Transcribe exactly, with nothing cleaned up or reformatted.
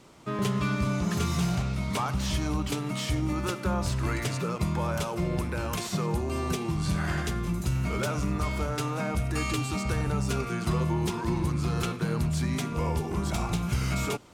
My children chew the dust raised up by our worn down souls. There's nothing left here to sustain us in these rubble ruins and empty bows. So